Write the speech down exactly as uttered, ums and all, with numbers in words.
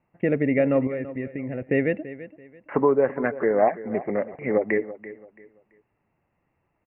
කියලා පිළිගන්න ඔබ S B S සිංහල සේවයට. සුබෝදෑසනක් වේවා නිපුණ ඒ වගේ